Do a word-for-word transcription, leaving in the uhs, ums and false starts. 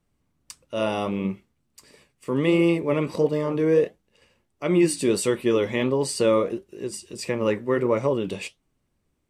Um, for me, when I'm holding onto it, I'm used to a circular handle, so it's it's kind of like, where do I hold it?